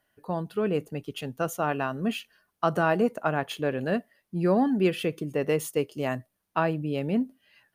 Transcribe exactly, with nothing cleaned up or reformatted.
kontrol etmek için tasarlanmış adalet araçlarını yoğun bir şekilde destekleyen I B M'in